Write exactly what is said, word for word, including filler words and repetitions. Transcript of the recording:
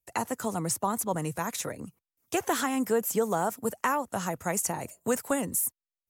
ethical and responsible manufacturing. Get the high-end goods you'll love without the high price tag with Quince.